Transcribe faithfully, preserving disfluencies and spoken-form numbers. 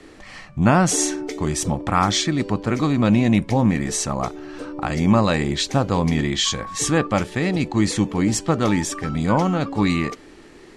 Nas, koji smo prašili po trgovima, nije ni pomirisala, a imala je i šta da omiriše. Sve parfemi koji su poispadali iz kamiona koji je